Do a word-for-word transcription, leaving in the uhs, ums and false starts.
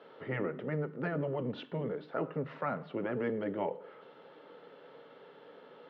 Coherent. I mean, they are the wooden spoonists. How can France, with everything they got,